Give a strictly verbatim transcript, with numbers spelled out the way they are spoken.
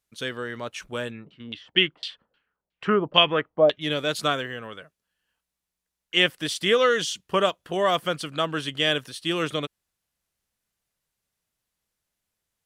say very much when he speaks to the public, but, you know, that's neither here nor there. If the Steelers put up poor offensive numbers again, if the Steelers don't